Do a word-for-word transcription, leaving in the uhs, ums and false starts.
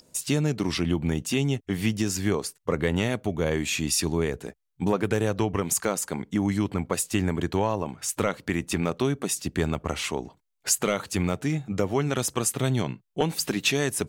Стены дружелюбной тени в виде звезд, прогоняя пугающие силуэты. Благодаря добрым сказкам и уютным постельным ритуалам страх перед темнотой постепенно прошел. Страх темноты довольно распространен. Он встречается